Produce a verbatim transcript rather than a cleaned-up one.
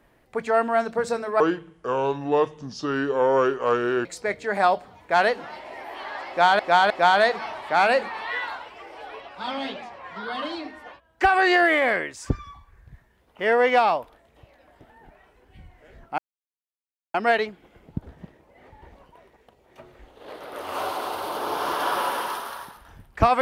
Put your arm around the person on the right. Right, on the left and say, all right, I expect your help. Got it? Got it, got it, got it, got it? All right, you ready? Cover your ears. Here we go. I'm ready. Cover